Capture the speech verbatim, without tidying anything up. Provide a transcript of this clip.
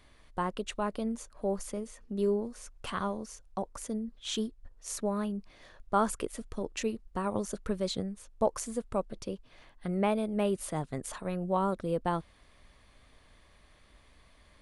Baggage wagons, horses, mules, cows, oxen, sheep, swine, baskets of poultry, barrels of provisions, boxes of property, and men and maidservants hurrying wildly about.